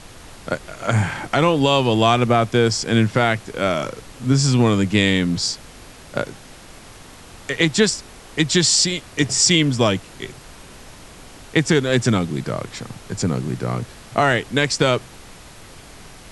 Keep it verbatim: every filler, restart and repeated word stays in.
I, I don't love a lot about this, and in fact, uh, this is one of the games. Uh, it just, it just see, it seems like it, it's an, it's an ugly dog, Sean. It's an ugly dog. All right, next up.